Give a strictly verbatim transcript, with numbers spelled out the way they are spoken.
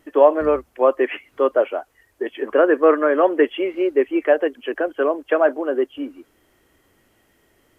oamenilor poate fi tot așa. Deci, într-adevăr, noi luăm decizii, de fiecare dată încercăm să luăm cea mai bună decizie.